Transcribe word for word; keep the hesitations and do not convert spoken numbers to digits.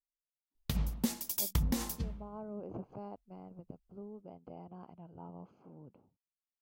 Akikiyomaru is a fat man with a blue bandana and a love of food.